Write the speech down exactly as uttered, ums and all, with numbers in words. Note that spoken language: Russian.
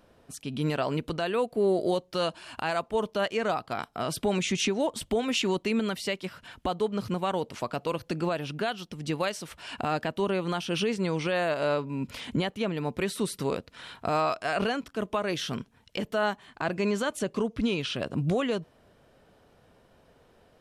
генерал неподалеку от аэропорта Ирака. С помощью чего? С помощью вот именно всяких подобных наворотов, о которых ты говоришь, гаджетов, девайсов, которые в нашей жизни уже неотъемлемо присутствуют. Rand Corporation — это организация крупнейшая, более